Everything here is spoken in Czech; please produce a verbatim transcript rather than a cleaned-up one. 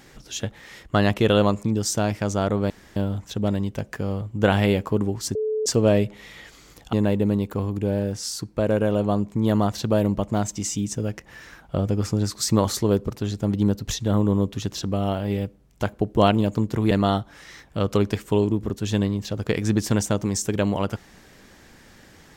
protože má nějaký relevantní dosah a zároveň třeba není tak drahý jako dvousetisícovej. A najdeme někoho, kdo je super relevantní a má třeba jenom patnáct tisíc, a tak, tak ho samozřejmě zkusíme oslovit, protože tam vidíme tu přidanou hodnotu, že třeba je tak populární na tom trhu, je má tolik těch followerů, protože není třeba takový exhibicionista na tom Instagramu, ale tak